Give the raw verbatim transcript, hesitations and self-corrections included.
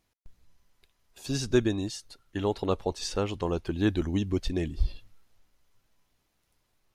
Fils d'ébéniste, il entre en apprentissage dans l'atelier de Louis Bottinelli.